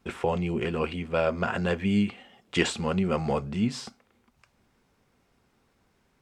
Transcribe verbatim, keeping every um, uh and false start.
فانی و الهی و معنوی، جسمانی و مادی است.